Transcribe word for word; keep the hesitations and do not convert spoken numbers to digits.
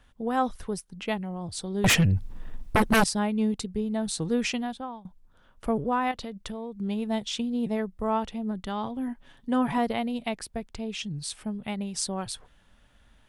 Wealth was the general solution, but this I knew to be no solution at all, for Wyatt had told me that she neither brought him a dollar nor had any expectations from any source.